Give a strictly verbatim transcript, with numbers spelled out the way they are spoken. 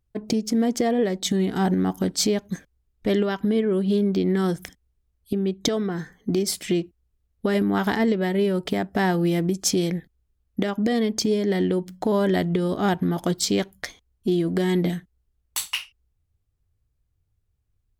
Tic macalo lacung i ot moko cik pi lwak me Ruhindi North i Mitoma District wa i mwaka alip aryo ki apar wiye abicel dok bene tye lalup kor lador ot moko cik i Uganda.